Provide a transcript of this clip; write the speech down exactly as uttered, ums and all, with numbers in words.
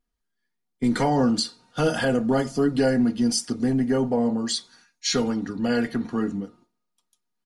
In Karns, Hunt had a breakthrough game against the Bendigo Bombers, showing dramatic improvement.